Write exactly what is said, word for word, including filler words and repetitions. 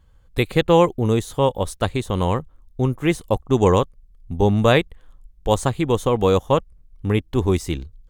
তেখেতৰ ঊনৈশ শ অষ্টাশী চনৰ ঊনত্ৰিশ অক্টোবৰত বোম্বাইত পঁচাশী বছৰ বয়সত মৃত্যু হৈছিল।